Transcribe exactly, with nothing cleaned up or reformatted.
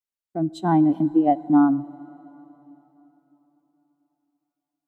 from China and Vietnam.